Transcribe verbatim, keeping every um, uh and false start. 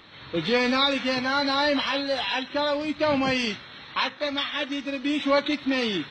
جينا لقينا نايم على الكراويته وميت، حتى ما حد يدري بيش وقت ميت.